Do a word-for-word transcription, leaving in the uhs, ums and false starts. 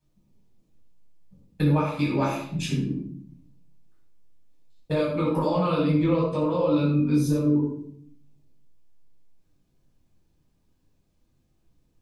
الوحي الوحي مش ال... يعني القرآن ولا الإنجيل ولا التوراة ولا ال- الزبور.